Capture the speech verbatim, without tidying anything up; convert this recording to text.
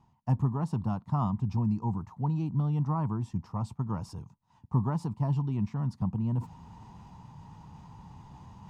at Progressive dot com to join the over twenty-eight million drivers who trust Progressive. Progressive Casualty Insurance Company and